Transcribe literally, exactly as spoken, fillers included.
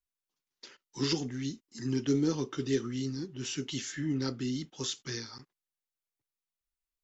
Aujourd'hui, il ne demeure que des ruines de ce qui fut une abbaye prospère.